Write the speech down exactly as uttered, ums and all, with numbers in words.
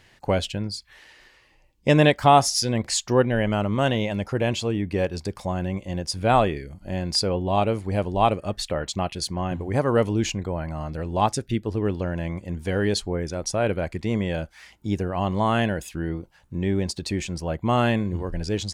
questions. And then it costs an extraordinary amount of money, and the credential you get is declining in its value. And so a lot of, we have a lot of upstarts, not just mine, but we have a revolution going on. There are lots of people who are learning in various ways outside of academia, either online or through new institutions like mine, new organizations